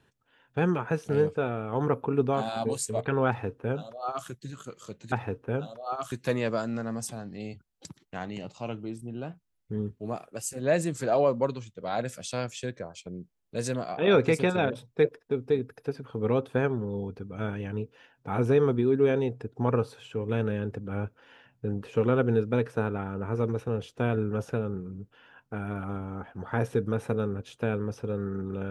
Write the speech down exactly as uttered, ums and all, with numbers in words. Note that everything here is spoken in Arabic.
فاهم؟ حاسس ان ايوه انت فاهم. عمرك كله ضاع آه في بص في بقى، مكان واحد، فاهم؟ انا بقى خطتي خطتي واحد، فاهم؟ انا بقى خطتي التانية بقى ان انا مثلا ايه، يعني اتخرج باذن الله. مم. وما بس لازم في الاول برضه عشان تبقى عارف اشتغل في شركه، عشان لازم أ- ايوه كده اكتسب كده خبرات. عشان تكتب تكتسب خبرات، فاهم؟ وتبقى يعني تبقى زي ما بيقولوا يعني تتمرس في الشغلانه، يعني تبقى انت الشغلانه بالنسبه لك سهله، على حسب مثلا هتشتغل مثلا آه، محاسب مثلا، هتشتغل مثلا